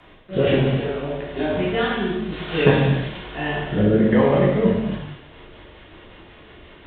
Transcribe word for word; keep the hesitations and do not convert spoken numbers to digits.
Second. Be done. Uh, let it go, let it go.